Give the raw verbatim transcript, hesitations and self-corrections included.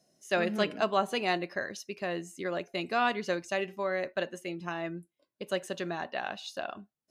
So mm-hmm. it's like a blessing and a curse because you're like, thank God, you're so excited for it. But at the same time, it's like such a mad dash. So